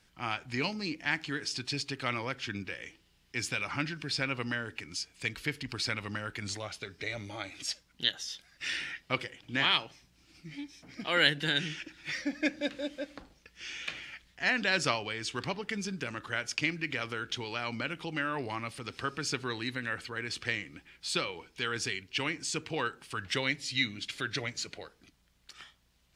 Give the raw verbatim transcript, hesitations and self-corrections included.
Uh, the only accurate statistic on Election Day is that one hundred percent of Americans think fifty percent of Americans lost their damn minds. Yes. Okay, now. Wow. All right, then. And as always, Republicans and Democrats came together to allow medical marijuana for the purpose of relieving arthritis pain. So, there is a joint support for joints used for joint support.